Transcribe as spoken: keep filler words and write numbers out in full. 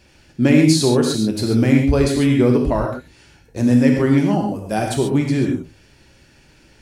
main source and the, to the main place where you go, the park, and then they bring you home. That's what we do.